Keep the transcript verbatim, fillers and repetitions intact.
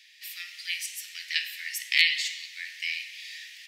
fun place and stuff like that for his actual birthday.